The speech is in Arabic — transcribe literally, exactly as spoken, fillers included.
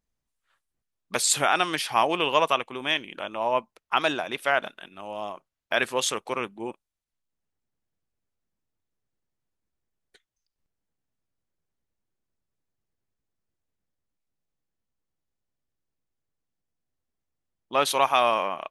بس انا مش هقول الغلط على كولوماني، لان هو عمل اللي عليه فعلا، ان هو عرف يوصل الكرة للجول. والله صراحة